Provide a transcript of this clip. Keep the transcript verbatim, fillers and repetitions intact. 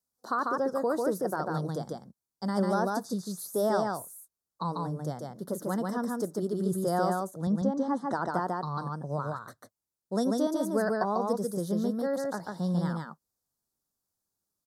popular courses about LinkedIn. And I, and love, I love to teach sales on, on LinkedIn, LinkedIn because, because when, when it comes, comes to B two B sales, LinkedIn, LinkedIn has got, got that on lock. LinkedIn, LinkedIn is where all the decision makers are hanging out.